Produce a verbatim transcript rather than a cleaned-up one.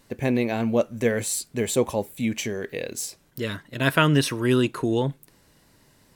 depending on what their their so-called future is. Yeah, and I found this really cool